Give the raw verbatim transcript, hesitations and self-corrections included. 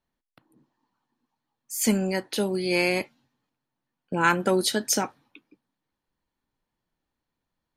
成日做野懶到出汁